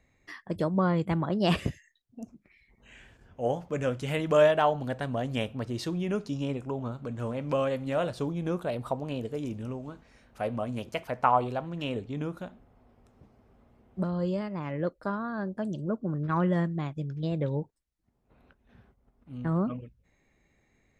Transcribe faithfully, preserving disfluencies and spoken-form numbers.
Ở chỗ bơi người ta mở nhạc. Ủa, bình thường chị hay đi bơi ở đâu mà người ta mở nhạc mà chị xuống dưới nước chị nghe được luôn hả? Bình thường em bơi em nhớ là xuống dưới nước là em không có nghe được cái gì nữa luôn á. Phải mở nhạc chắc phải to dữ lắm mới nghe được dưới nước á. Bơi á là lúc có có những lúc mà mình ngoi lên mà thì mình nghe được Ừ, nữa.